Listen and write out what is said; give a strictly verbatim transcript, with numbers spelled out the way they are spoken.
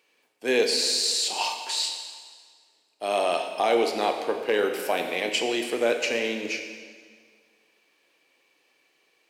This sucks. Uh, I was not prepared financially for that change.